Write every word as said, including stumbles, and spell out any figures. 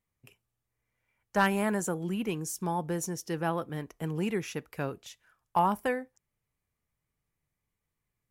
Diane is a leading small business development and leadership coach, author,